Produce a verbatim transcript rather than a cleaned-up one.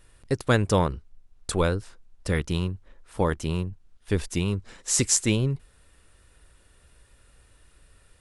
It went on. twelve, thirteen, fourteen, fifteen, sixteen.